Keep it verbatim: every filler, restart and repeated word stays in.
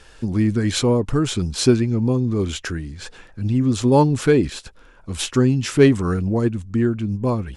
Suddenly they saw a person sitting among those trees, and he was long-faced, of strange favour and white of beard and body.